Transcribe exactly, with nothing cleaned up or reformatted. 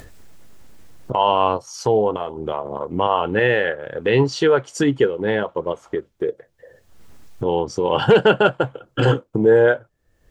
ああ、そうなんだ。まあね、練習はきついけどね、やっぱバスケって。そうそう。ね。